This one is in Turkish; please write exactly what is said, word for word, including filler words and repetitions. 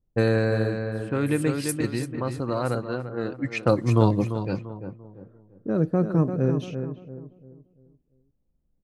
Ee, söylemek istedi. Masada aradı. Ee, üç tatlı ne olur? Yani. Yani kankam e, ş-